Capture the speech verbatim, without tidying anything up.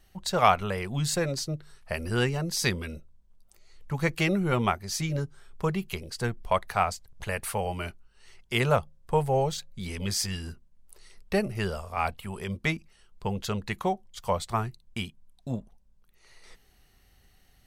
tilrettelagde udsendelsen. Han hedder Jan Simmen. Du kan genhøre magasinet på de gængste podcast-platforme eller på vores hjemmeside. Den hedder radio m b punktum d k skråstreg e u.